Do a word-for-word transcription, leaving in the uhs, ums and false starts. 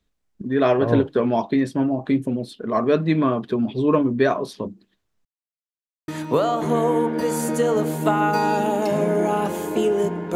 دي العربيات اللي اه. بتبقى معاقين، اسمها معاقين في مصر. العربيات دي ما بتبقى محظورة من البيع أصلا. Well, hope is still a fire. I feel it.